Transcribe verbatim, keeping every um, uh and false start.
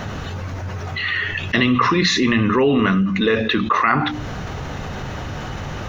An increase in enrollment led to cramped